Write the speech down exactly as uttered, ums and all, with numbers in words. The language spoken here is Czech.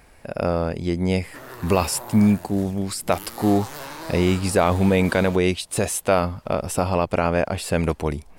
jedněch vlastníků statku, jejich záhumenka nebo jejich cesta sahala právě až sem do polí.